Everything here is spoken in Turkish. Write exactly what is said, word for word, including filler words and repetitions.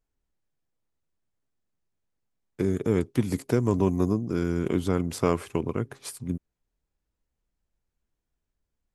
Ee, evet, birlikte Madonna'nın e, özel misafiri olarak işte